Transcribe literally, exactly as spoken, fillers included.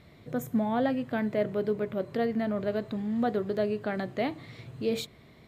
ಸ್ವಲ್ಪ ಸ್ಮಾಲ್ ಆಗಿ ಕಾಣ್ತಾ ಇರ್ಬೋದು, ಬಟ್ ಹತ್ತಿರದಿಂದ ನೋಡಿದಾಗ ತುಂಬ ದೊಡ್ಡದಾಗಿ ಕಾಣುತ್ತೆ. ಎಷ್ಟು